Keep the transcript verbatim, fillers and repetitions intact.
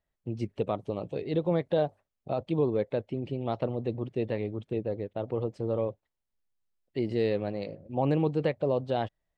জিততে পারতো না। তো এরকম একটা আহ, কি বলবো, একটা থিঙ্কিং মাথার মধ্যে ঘুরতেই থাকে ঘুরতেই থাকে। তারপর হচ্ছে ধরো এই যে মানে মনের মধ্যে তো একটা লজ্জা আসে